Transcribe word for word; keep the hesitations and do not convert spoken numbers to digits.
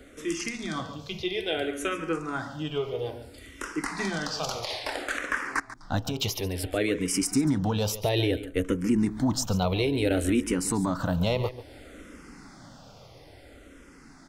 Освещение Екатерина Александровна Ерёвина. Екатерина Александровна. Отечественной заповедной системе более ста лет. Это длинный путь становления и развития особо охраняемых